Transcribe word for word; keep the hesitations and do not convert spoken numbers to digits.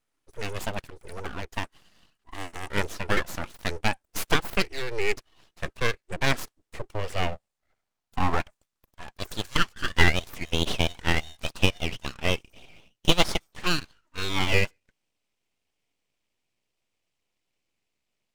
There is a little thing like to uh, answer that sort of thing. But stuff that you need to put the best proposal forward. Uh, if you have had that information and the tender's not out, give us a call. Uh,